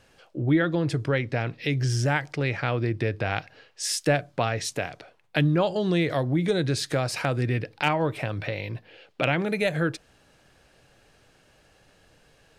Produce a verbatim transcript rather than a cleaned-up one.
We are going to break down exactly how they did that step by step. And not only are we going to discuss how they did our campaign, but I'm going to get her to